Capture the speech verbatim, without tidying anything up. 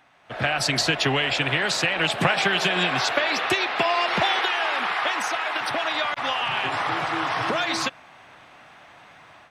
A passing situation here. Sanders pressures in, in space. Deep ball pulled in inside the twenty-yard line. Bryson.